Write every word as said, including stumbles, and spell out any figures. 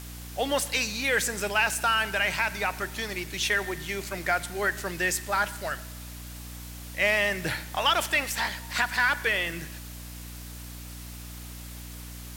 Almost a year since the last time that I had the opportunity to share with you from God's Word from this platform. And a lot of things ha- have happened